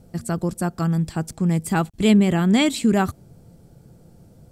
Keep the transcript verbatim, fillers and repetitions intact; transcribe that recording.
Ստեղծագործական ընթացք ունեցավ, պրեմիերաներ, հյուրախ